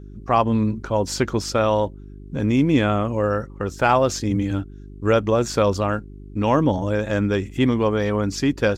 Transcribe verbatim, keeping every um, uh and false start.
problem called sickle cell anemia or, or thalassemia. Red blood cells aren't normal, and the hemoglobin A one C test